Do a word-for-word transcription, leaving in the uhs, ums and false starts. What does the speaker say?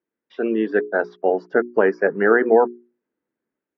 Music festivals took place at Marymoor